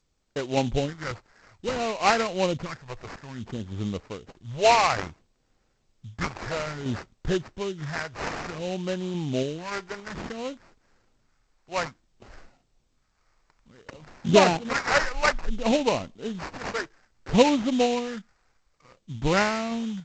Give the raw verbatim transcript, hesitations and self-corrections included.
at one point goes, well, I don't want to talk about the scoring chances in the first. Why? Because Pittsburgh had so many more than the Sharks? Like, yeah. Like, I, like hold on. It's just like Kozimor, Brown,